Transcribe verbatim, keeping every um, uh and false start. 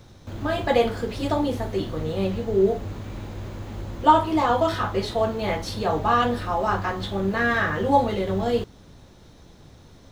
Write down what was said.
ไม่ประเด็นคือพี่ต้องมีสติกว่านี้ไงพี่บุ๊กรอบที่แล้วก็ขับไปชนเนี่ยเฉี่ยวบ้านเขาอ่ะกันชนหน้าล่วงไปเลยนะเว้ย